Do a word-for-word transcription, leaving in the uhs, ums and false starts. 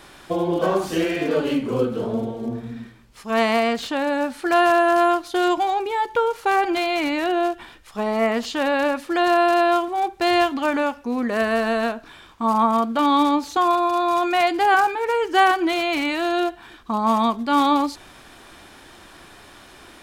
On dansait le rigodon. Fraîches fleurs seront bientôt fanées, fraîches fleurs vont perdre leur couleur. En dansant, mesdames les années, en dansant.